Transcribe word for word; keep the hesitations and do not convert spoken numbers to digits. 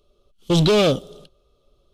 What's good?